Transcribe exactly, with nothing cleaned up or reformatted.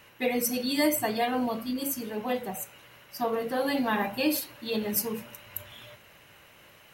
Pero enseguida estallaron motines y revueltas, sobre todo en Marrakech y en el sur.